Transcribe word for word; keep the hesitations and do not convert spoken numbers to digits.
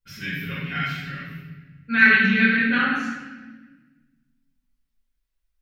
say Fidel Castro. Maddie, do you have any thoughts?